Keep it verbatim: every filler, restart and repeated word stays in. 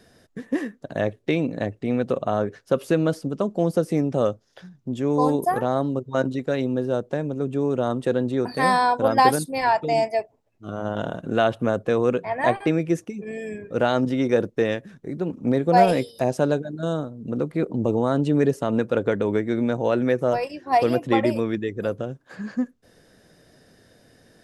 Acting acting में तो आग सबसे मस्त बताऊं कौन सा सीन था। कौन जो सा? राम भगवान जी का इमेज आता है, मतलब जो रामचरण जी होते हैं, हाँ, वो रामचरण लास्ट में आते तो हैं जब। हाँ लास्ट में आते हैं, और है ना। एक्टिंग भी किसकी, हम्म। राम जी की करते हैं। एकदम मेरे को ना एक वही। ऐसा लगा ना, मतलब कि भगवान जी मेरे सामने प्रकट हो गए, क्योंकि मैं हॉल में था वही और भाई, मैं थ्री डी बड़े मूवी देख रहा था।